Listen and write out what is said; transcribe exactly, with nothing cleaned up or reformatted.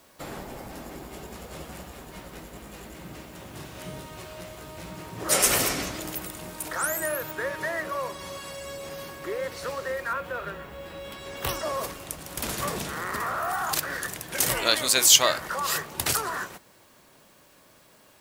Keine Bewegung! Geh zu den anderen! Ja, ich muss jetzt schauen.